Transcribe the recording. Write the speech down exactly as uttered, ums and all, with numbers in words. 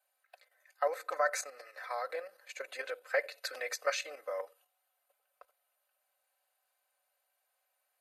Aufgewachsen in Hagen studierte Breck zunächst Maschinenbau.